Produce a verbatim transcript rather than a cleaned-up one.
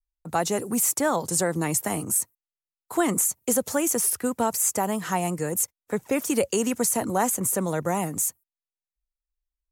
budget, we still deserve nice things. Quince is a place to scoop up stunning high-end goods for fifty to eighty percent less than similar brands.